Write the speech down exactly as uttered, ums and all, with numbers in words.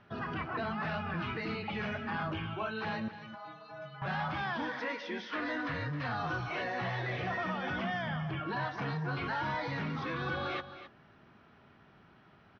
Don't help me figure out what life is about. Who takes you swimming with dolphins? Laughs with the lion too.